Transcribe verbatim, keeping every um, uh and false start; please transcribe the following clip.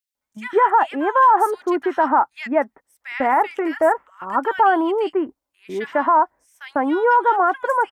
ह्यः एव अहं सूचितः यत् स्पेर् फिल्टर्स् आगतानि इति। एषः संयोगमात्रमस्ति।